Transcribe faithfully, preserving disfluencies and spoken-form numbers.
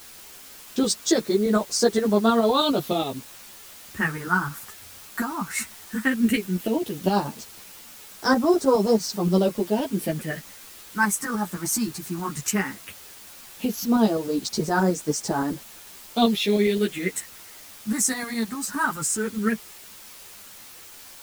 Just checking you're not setting up a marijuana farm. Perry laughed. Gosh, I hadn't even thought of that. I bought all this from the local garden centre. I still have the receipt if you want to check. His smile reached his eyes this time. I'm sure you're legit. This area does have a certain rep...